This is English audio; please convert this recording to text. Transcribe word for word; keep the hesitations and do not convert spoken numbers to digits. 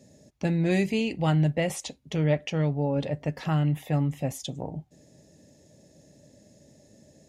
The movie won the Best Director award at the Cannes Film Festival.